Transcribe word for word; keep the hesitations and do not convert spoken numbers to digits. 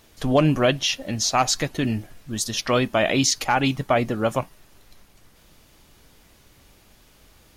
One bridge in Saskatoon was destroyed by ice carried by the river.